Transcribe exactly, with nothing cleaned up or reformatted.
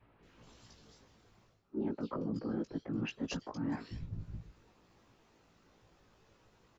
Небо голубое, потому что такое.